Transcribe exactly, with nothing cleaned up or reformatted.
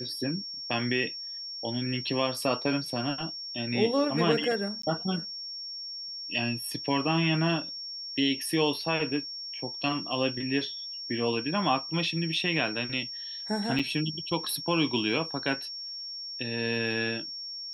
Bilirsin. Ben bir onun linki varsa atarım sana. Yani Olur, ama bir hani bakarım. zaten yani spordan yana bir eksiği olsaydı çoktan alabilir biri olabilir ama aklıma şimdi bir şey geldi. Hani Hı hı. Hanif şimdi birçok spor uyguluyor fakat eee,